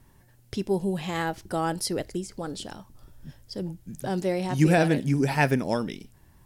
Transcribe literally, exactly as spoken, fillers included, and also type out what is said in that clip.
people who have gone to at least one show. So I'm, I'm very happy. You have an you have an army.